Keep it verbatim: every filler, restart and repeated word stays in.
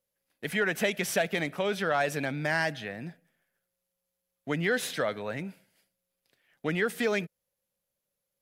If you were to take a second and close your eyes and imagine when you're struggling, when you're feeling